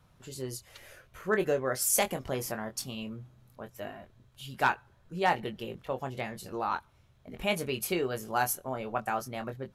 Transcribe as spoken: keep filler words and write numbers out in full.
which is pretty good. We're second place on our team. With the he got he had a good game. twelve hundred damage is a lot. And the Panzer B two is less only one thousand damage, but